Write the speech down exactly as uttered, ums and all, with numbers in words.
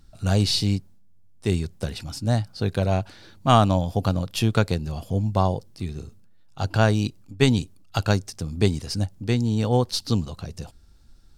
来しって言ったりしますね。それから、まあ、あの他の中華圏では本場をっていう赤い紅、赤いって言っても紅ですね。紅を包むと書いて